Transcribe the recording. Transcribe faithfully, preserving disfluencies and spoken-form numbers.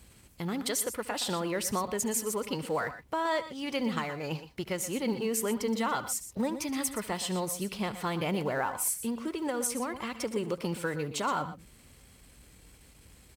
And I'm just the professional your small business was looking for. But you didn't hire me because you didn't use LinkedIn Jobs. LinkedIn has professionals you can't find anywhere else, including those who aren't actively looking for a new job,